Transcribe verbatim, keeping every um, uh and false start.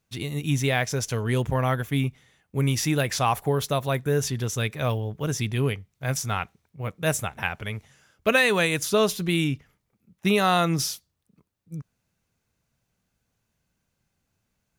easy access to real pornography, when you see like softcore stuff like this, you're just like, oh, well, what is he doing? That's not what, that's not happening. But anyway, it's supposed to be Theon's